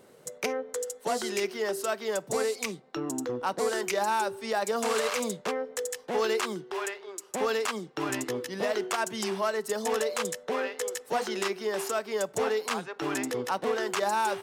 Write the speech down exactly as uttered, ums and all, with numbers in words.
Fragile qui est soit qui est pour les in. A couler de happy, I can hold it in. Hold it in. Hold it in. You let it pop, you hold it and hold it in. Fragile qui est soit qui est pour les in. A couler de happy.